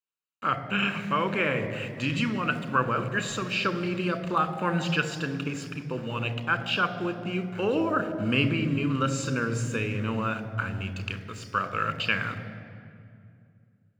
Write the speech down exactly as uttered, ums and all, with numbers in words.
Okay. Did you want to throw out your social media platforms just in case people want to catch up with you? Or maybe new listeners say, you know what, I need to give this brother a chance.